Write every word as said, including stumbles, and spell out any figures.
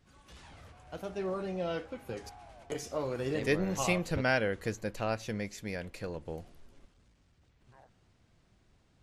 I thought they were running a uh, quick fix. Oh, they didn't. It didn't seem to matter because Natasha makes me unkillable.